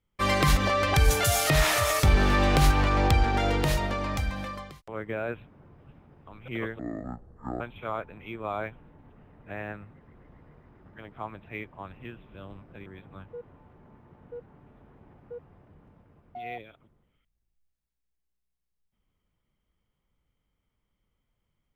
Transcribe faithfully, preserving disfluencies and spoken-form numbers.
Boy, guys, I'm here, Gunshot and Eli, and we're going to commentate on his film that he recently. Yeah.